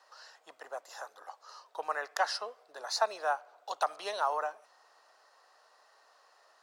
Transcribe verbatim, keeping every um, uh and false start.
y privatizándolo, como en el caso de la sanidad o también ahora